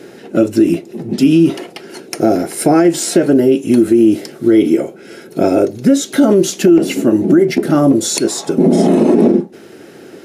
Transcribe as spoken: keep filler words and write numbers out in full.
of the D five seventy-eight U V radio. Uh, this comes to us from Bridgecom Systems.